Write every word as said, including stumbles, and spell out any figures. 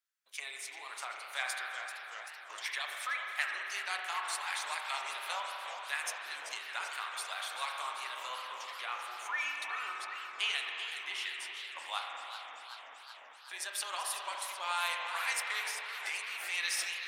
Candidates you want to talk to faster, faster, faster. Post your job for free at LinkedIn.com slash locked on the NFL. That's LinkedIn.com slash locked on the NFL to post your job for free. Terms and conditions apply. Today's episode also brought to you by Prize Picks Daily Fantasy